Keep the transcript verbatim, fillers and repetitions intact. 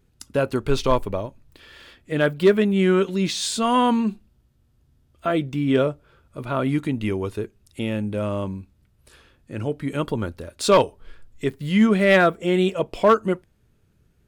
that they're pissed off about. And I've given you at least some idea of how you can deal with it, and um, and hope you implement that. So if you have any apartment